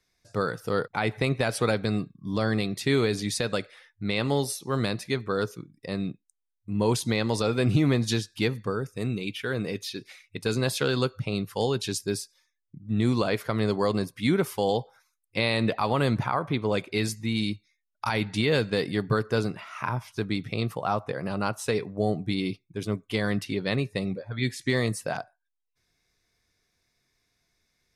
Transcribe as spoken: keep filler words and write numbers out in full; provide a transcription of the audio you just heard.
birth. Or I think that's what I've been learning too, as you said, like mammals were meant to give birth, and most mammals other than humans just give birth in nature. And it's just, it doesn't necessarily look painful. It's just this new life coming into the world, and it's beautiful. And I want to empower people. Like, is the idea that your birth doesn't have to be painful out there. Now, not to say it won't be, there's no guarantee of anything, but have you experienced that?